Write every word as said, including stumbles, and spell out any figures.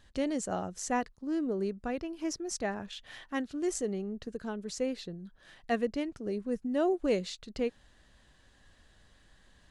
Denisov sat gloomily biting his moustache and listening to the conversation, evidently with no wish to take